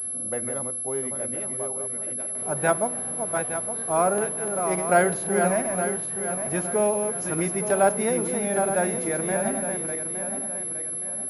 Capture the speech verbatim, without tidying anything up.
बैठने का कोई दिक्कत नहीं है। अध्यापक अध्यापक और एक प्राइवेट स्टूडेंट है प्राइवेट स्टूडेंट जिसको समिति चलाती है, उसमें मेरा पिताजी चेयरमैन है।